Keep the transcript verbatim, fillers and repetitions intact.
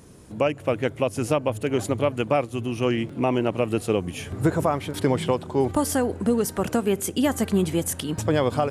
Bike park jak place zabaw, tego jest naprawdę bardzo dużo i mamy naprawdę co robić. Wychowałem się w tym ośrodku. Poseł, były sportowiec Jacek Niedźwiecki. Wspaniałe hale.